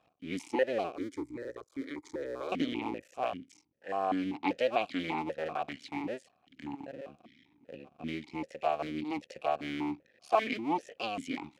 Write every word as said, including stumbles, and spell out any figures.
You said I interviewed a few into being with friends. Um, I did like being with my best friends. We moved here together, we lived together, so it was easier